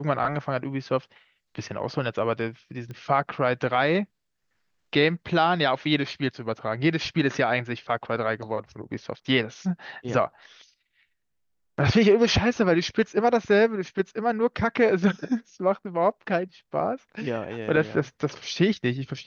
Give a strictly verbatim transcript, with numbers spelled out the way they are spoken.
irgendwann angefangen hat, Ubisoft, bisschen ausholen jetzt, aber der, diesen Far Cry drei Gameplan ja auf jedes Spiel zu übertragen. Jedes Spiel ist ja eigentlich Far Cry drei geworden von Ubisoft. Jedes. Ja. So. Das finde ich irgendwie scheiße, weil du spielst immer dasselbe, du spielst immer nur Kacke, also es macht überhaupt keinen Spaß. Ja, ja, Und das, ja. das, das verstehe ich nicht. Ich verstehe